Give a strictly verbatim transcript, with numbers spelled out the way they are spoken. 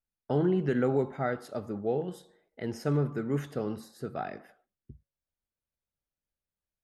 Only the lower parts of the walls and some of the roof tones survive.